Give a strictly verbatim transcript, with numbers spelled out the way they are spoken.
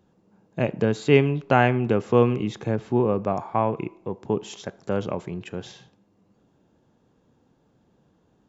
at the same time the firm is careful about how it approach sectors of interest